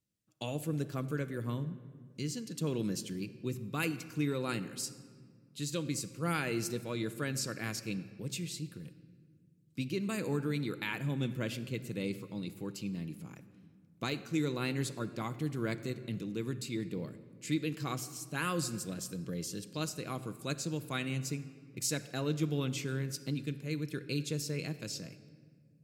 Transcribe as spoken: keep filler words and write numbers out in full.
All from the comfort of your home? Isn't a total mystery with Byte clear aligners. Just don't be surprised if all your friends start asking, what's your secret? Begin by ordering your at-home impression kit today for only fourteen ninety-five. Byte clear aligners are doctor-directed and delivered to your door. Treatment costs thousands less than braces, plus they offer flexible financing, accept eligible insurance, and you can pay with your H S A F S A.